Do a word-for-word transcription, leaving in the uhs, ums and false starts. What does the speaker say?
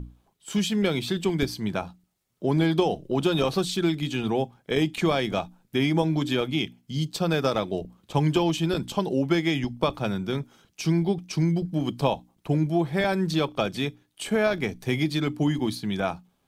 수십 명이 실종됐습니다. 오늘도 오전 여섯 시를 기준으로 에이큐아이가 네이멍구 지역이 이천에 달하고 정저우시는 천오백에 육박하는 등 중국 중북부부터 동부 해안 지역까지 최악의 대기질을 보이고 있습니다.